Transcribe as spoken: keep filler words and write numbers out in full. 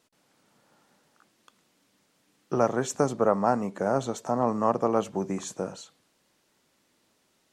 Les restes bramàniques estan al nord de les budistes.